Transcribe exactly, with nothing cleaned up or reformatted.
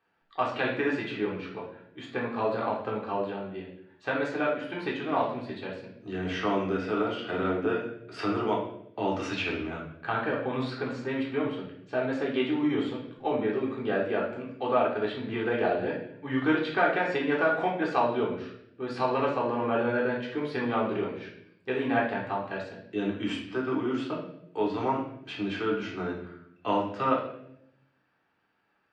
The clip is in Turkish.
Askerlikte de seçiliyormuş bu. Üstte mi kalacaksın, altta mı kalacaksın diye. Sen mesela üstü mü seçiyordun, altı mı seçersin? Yani şu an deseler herhalde sanırım a- altı seçerim ya. Kanka onun sıkıntısı neymiş biliyor musun? Sen mesela gece uyuyorsun, on birde uykun geldi yattın. O da arkadaşın birde geldi. Bu yukarı çıkarken senin yatağın komple sallıyormuş. Böyle sallana sallana merdivenlerden çıkıyormuş, seni uyandırıyormuş. Ya da inerken tam tersi. Yani üstte de uyursam o zaman şimdi şöyle düşün hani altta